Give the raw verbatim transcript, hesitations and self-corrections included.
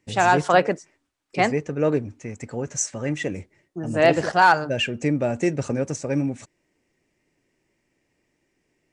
אפשר היה לפרק את זה. כן? עזבי את הבלוגים, תקראו את הספרים שלי. זה בכלל. והשולטים בעתיד בחנויות הספרים המובחרים.